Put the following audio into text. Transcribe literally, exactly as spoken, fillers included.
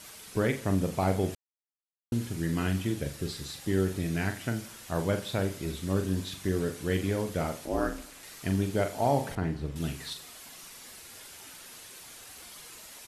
break from the Bible to remind you that this is Spirit in Action. Our website is northern spirit radio dot org, and we've got all kinds of links.